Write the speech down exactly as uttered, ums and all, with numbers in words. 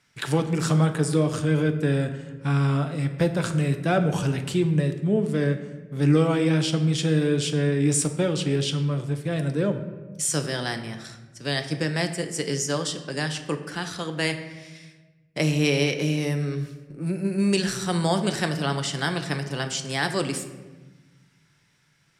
בעקבות מלחמה כזו או אחרת, הפתח נאטם או חלקים נאטמו, ולא היה שם מי שיספר שיש שם מרתף יין עד היום. סביר להניח. סביר להניח, כי באמת זה, זה אזור שפגש כל כך הרבה אה, אה, מלחמות, מלחמת עולם ראשונה, מלחמת עולם שנייה, ועוד לפני...